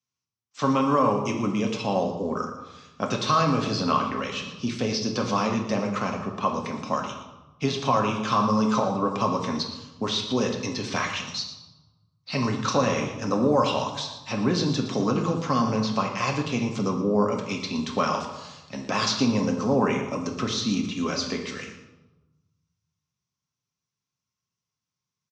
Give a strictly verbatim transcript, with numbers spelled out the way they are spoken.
For Monroe, it would be a tall order. At the time of his inauguration, he faced a divided Democratic-Republican Party. His party, commonly called the Republicans, were split into factions. Henry Clay and the War Hawks had risen to political prominence by advocating for the War of eighteen twelve and basking in the glory of the perceived U S victory.